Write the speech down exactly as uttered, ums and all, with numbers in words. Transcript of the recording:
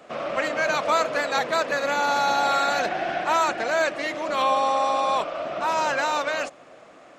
Primera parte en la Catedral. Athletic uno. Alavés